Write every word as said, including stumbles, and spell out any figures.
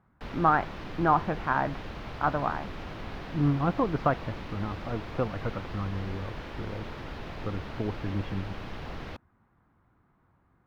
might not have had otherwise. Mm, I thought the side tests were enough. I felt like I got to know really well through those sort of forced admissions.